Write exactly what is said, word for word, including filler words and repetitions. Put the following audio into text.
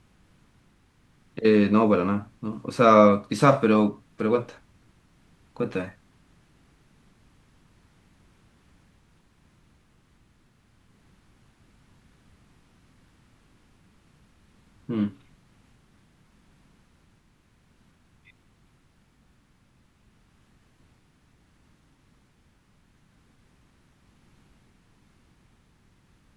Eh, no, para nada, ¿no? O sea, quizás, pero, pero cuenta, cuéntame. Mm,